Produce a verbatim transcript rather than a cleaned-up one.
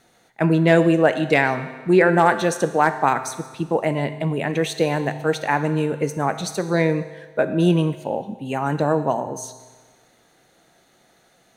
And we know we let you down. We are not just a black box with people in it, and we understand that First Avenue is not just a room, but meaningful beyond our walls.